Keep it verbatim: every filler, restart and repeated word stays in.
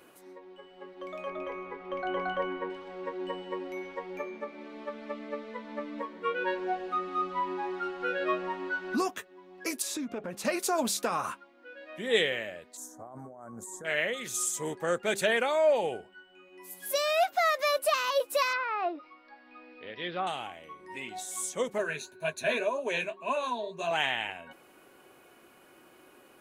Look, it's Super Potato Star. Did someone say Super Potato? Super Potato! It is I, the superest potato in all the land.